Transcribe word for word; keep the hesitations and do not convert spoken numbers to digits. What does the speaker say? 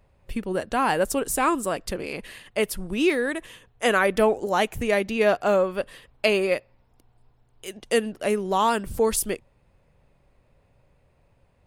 people that die. That's what it sounds like to me. It's weird, and I don't like the idea of a, a, a law enforcement